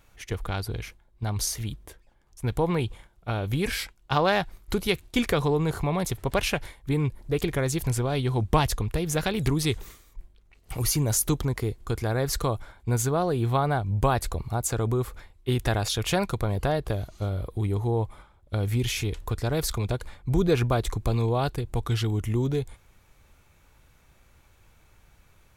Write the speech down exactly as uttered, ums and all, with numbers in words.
що вказуєш нам світ. Це не повний е, вірш, але тут є кілька головних моментів. По-перше, він декілька разів називає його батьком. Та й взагалі, друзі, усі наступники Котляревського називали Івана батьком. А це робив і Тарас Шевченко, пам'ятаєте, е, у його е, вірші Котляревському, так? «Будеш, батьку, панувати, поки живуть люди».